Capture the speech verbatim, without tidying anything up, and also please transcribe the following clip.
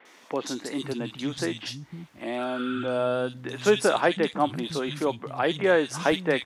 percent internet usage, and uh, so it's a high-tech company. So if your idea is high-tech,